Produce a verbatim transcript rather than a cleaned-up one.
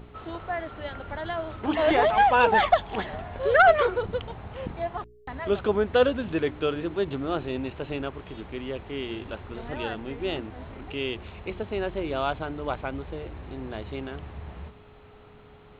Súper, estudiando para la U. Uy, no, no. ¿Qué pasa? Los comentarios del director dicen, pues yo me basé en esta escena porque yo quería que las cosas salieran muy bien. Porque esta escena se iba basando, basándose en la escena